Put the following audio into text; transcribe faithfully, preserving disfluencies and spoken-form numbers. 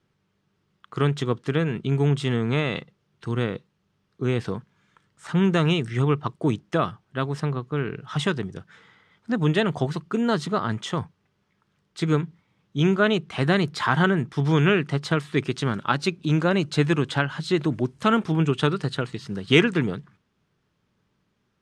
그런 직업들은 인공지능의 돌에 의해서 상당히 위협을 받고 있다라고 생각을 하셔야 됩니다. 근데 문제는 거기서 끝나지가 않죠. 지금 인간이 대단히 잘하는 부분을 대체할 수도 있겠지만 아직 인간이 제대로 잘 하지도 못하는 부분조차도 대체할 수 있습니다. 예를 들면